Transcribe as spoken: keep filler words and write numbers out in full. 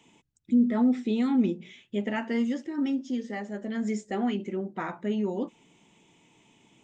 Então, o filme retrata justamente isso, essa transição entre um papa e outro.